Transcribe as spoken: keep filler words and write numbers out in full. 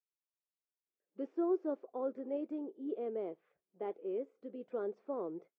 The source of alternating E M F, that is, to be transformed,